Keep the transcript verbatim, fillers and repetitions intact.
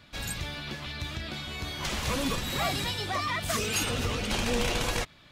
頼んだ。